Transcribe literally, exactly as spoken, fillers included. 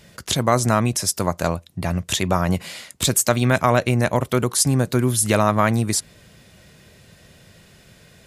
Třeba známý cestovatel Dan Přibáň. Představíme ale i neortodoxní metodu vzdělávání vys-